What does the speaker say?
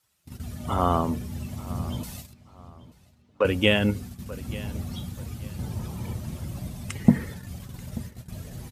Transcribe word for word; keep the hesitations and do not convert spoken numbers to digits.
Um, um, um, but again, but again, but again.